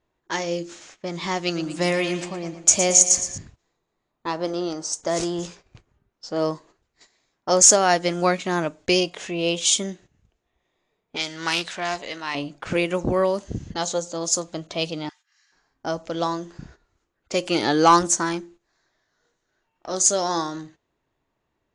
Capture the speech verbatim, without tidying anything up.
I've been having very important tests. I've been needing to study. So, also I've been working on a big creation in Minecraft in my creator world. That's what's also been taking up a long, taking a long time. Also, um,